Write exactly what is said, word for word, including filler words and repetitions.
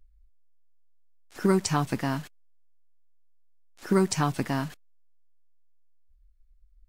Grotophaga. Grotophaga.